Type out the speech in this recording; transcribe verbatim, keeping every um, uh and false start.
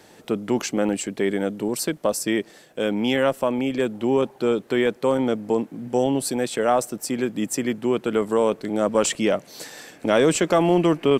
të dukshme në qytetin e Durrësit, pasi mira familje duhet të, të jetojnë me bon, bonusin e qiras të cilit, i cili duhet të lëvrohet nga bashkia. Nga ajo që ka mundur të